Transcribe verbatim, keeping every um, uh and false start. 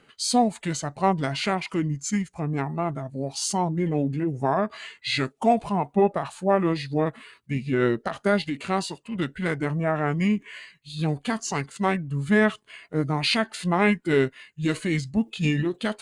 Sauf que ça prend de la charge cognitive, premièrement, d'avoir cent mille onglets ouverts. Je comprends pas, parfois, là, je vois des euh, partages d'écran, surtout depuis la dernière année, ils ont quatre cinq fenêtres d'ouvertes. Euh, dans chaque fenêtre, euh, il y a Facebook qui est là, quatre